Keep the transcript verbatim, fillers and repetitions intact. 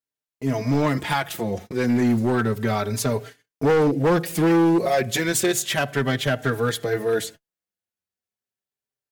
you know, more impactful than the Word of God. And so we'll work through uh, Genesis chapter by chapter, verse by verse.